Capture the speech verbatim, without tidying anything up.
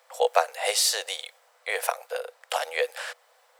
伙伴黑势力乐坊的团员，